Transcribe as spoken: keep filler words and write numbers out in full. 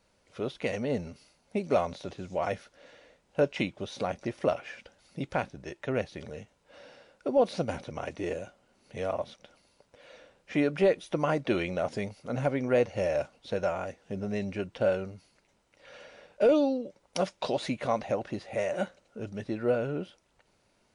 First came in. He glanced at his wife. Her cheek was slightly flushed. He patted it caressingly. "What's the matter, my dear?" he asked. "She objects to my doing nothing and having red hair," said I, in an injured tone. "Oh! of course he can't help his hair," admitted Rose.